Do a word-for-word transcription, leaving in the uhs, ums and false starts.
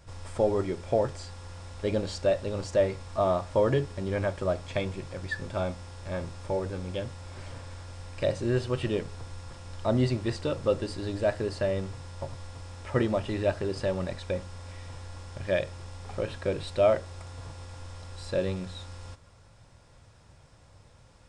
forward your ports, they're gonna stay they're gonna stay uh, forwarded, and you don't have to like change it every single time and forward them again. Okay, so this is what you do. I'm using Vista, but this is exactly the same, well, pretty much exactly the same on X P. Okay, first go to Start, Settings,